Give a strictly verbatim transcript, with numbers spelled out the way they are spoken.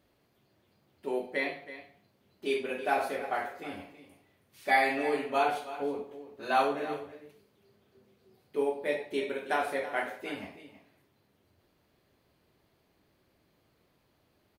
तोपें तीव्रता से फटते हैं। कैनोज बर्स्ट फोर्थ लाउडली, तोपें तीव्रता से फटते हैं।